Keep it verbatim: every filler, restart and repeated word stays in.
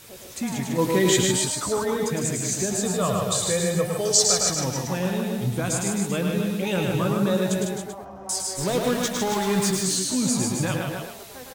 Strategic Locations. Corient has extensive knowledge spanning the full spectrum of planning, investing, lending, and money management. Leverage Corient's exclusive network.